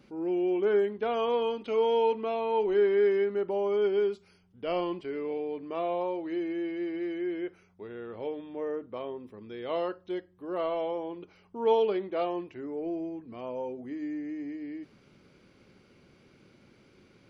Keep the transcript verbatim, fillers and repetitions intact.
Rolling down to old Maui, me boys, down to old Maui. We're homeward bound from the Arctic ground, rolling down to old Maui.